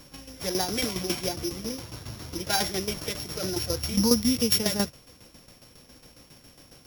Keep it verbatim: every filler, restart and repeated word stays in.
C'est la même Bobby a devenu. Il va jamais faire comme dans sortie. Bobby et ses